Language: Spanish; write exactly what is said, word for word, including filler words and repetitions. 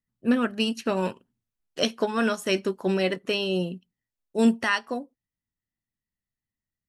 Mejor dicho, es como, no sé, tú comerte un taco